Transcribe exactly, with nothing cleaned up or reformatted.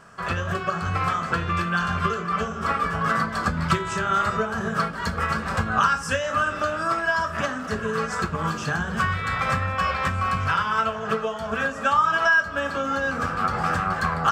Everybody, my baby tonight, blue moon, keep shining bright. I say when moon I've got to kiss, keep on shining. Shine on the water's gonna let me believe.